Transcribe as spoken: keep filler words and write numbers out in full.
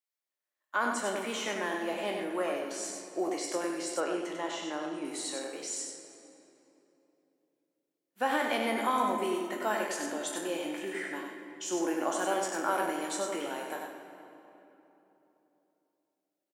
Anton Fisherman ja Henry Wells, uutistoimisto International News Service. Vähän ennen aamuviittä kahdeksantoista miehen ryhmä, suurin osa Ranskan armeijan sotilaita,